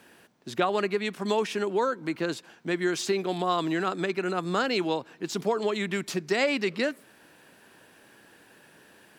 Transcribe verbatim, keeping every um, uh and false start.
Does God want to give you a promotion at work because maybe you're a single mom and you're not making enough money? Well, it's important what you do today to get